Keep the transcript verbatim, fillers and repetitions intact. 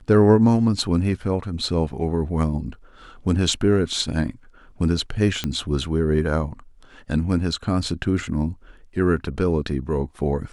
There were moments when he felt himself overwhelmed, when his spirits sank, when his patience was wearied out, and when his constitutional irritability broke forth.